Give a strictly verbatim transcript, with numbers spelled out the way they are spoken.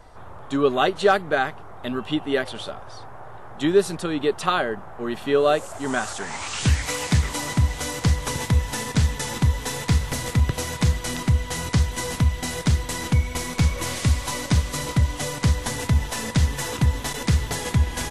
Do a light jog back and repeat the exercise. Do this until you get tired or you feel like you're mastering it.